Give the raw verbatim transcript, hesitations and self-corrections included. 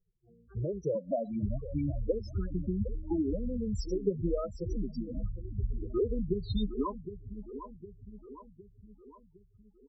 Mentored by the industry's best faculty and learning in state-of-the-art facilities, Global District